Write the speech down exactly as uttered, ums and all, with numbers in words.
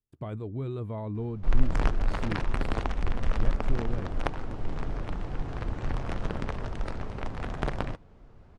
By the will of our Lord Jesus, sleeps. Get to away.